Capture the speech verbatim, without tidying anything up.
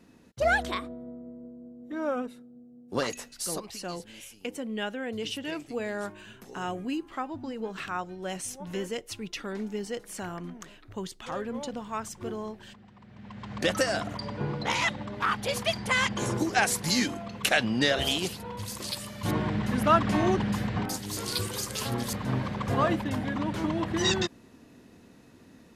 Do you like her? Yes. Wait. So, so it's another initiative where uh, we probably will have less visits, return visits, um, postpartum to the hospital. Better. Artistic touch. Who asked you, canary? Is that good? I think it looks okay.